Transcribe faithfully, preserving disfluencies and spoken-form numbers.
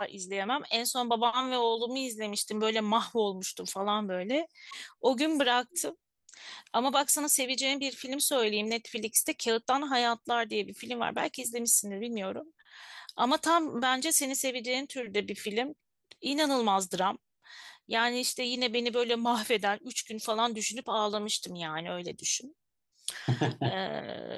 izleyemem. En son Babam ve Oğlum'u izlemiştim. Böyle mahvolmuştum falan böyle. O gün bıraktım. Ama bak sana seveceğim bir film söyleyeyim. Netflix'te Kağıttan Hayatlar diye bir film var. Belki izlemişsindir bilmiyorum. Ama tam bence seni seveceğin türde bir film. İnanılmaz dram. Yani işte yine beni böyle mahveden üç gün falan düşünüp ağlamıştım yani öyle düşün. Ee,